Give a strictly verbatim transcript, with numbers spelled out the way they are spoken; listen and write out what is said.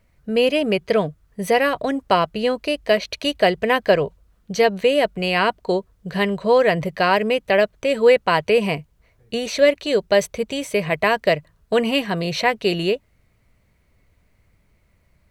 मेरे मित्रों, ज़रा उन पापियों के कष्ट की कल्पना करो, जब वे अपने आप को घनघोर अंधकार में तड़पते हुए पाते हैं, ईश्वर की उपस्थिति से हटाकर, उन्हें हमेशा के लिए